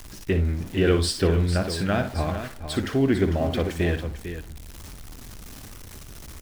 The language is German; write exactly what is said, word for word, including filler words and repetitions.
im Yellowstone Nationalpark zu Tode gemartert werden.